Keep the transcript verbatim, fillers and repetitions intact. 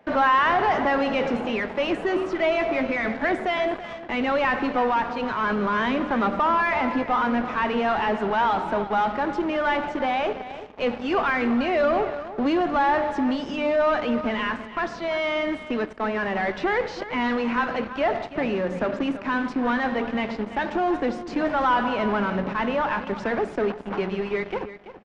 Glad that we get to see your faces today if you're here in person. I know we have people watching online from afar and people on the patio as well. So welcome to New Life today. If you are new, we would love to meet you. You can ask questions, see what's going on at our church, and we have a gift for you. So please come to one of the Connection Centrals. There's two in the lobby and one on the patio after service, so we can give you your gift.